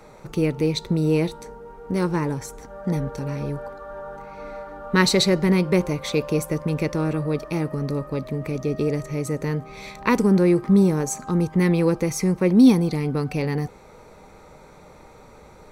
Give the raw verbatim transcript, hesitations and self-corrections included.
a kérdést miért, de a választ nem találjuk. Más esetben egy betegség késztet minket arra, hogy elgondolkodjunk egy-egy élethelyzeten. Átgondoljuk, mi az, amit nem jól teszünk, vagy milyen irányban kellene.